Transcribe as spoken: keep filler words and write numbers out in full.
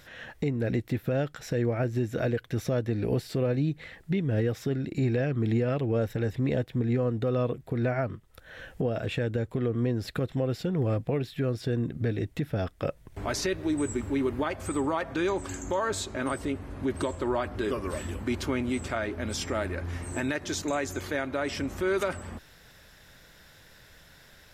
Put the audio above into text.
إن الاتفاق سيعزز الاقتصاد الأسترالي بما يصل إلى مليار وثلاثمائة مليون دولار كل عام. وأشاد كل من سكوت موريسون وبوريس جونسون بالاتفاق. I said we would be, we would wait for the right deal, Boris, and I think we've got the right deal, got the right deal between U K and Australia, and that just lays the foundation further.